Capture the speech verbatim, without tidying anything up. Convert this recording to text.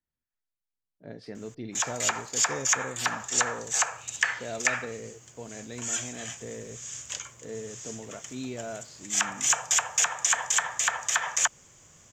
eh, siendo utilizadas. Yo sé que, por ejemplo, se habla de ponerle imágenes de eh, tomografías y